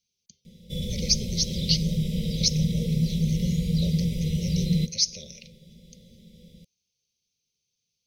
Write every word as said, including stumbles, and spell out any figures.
Aquesta distribució està molt influïda pel camp magnètic estel·lar.